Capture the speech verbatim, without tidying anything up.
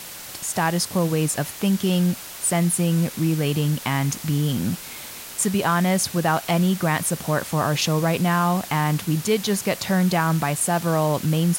status quo ways of thinking, sensing, relating, and being. To be honest, without any grant support for our show right now, and we did just get turned down by several main